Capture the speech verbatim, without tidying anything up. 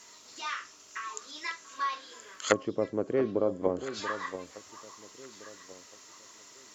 хочу посмотреть брат два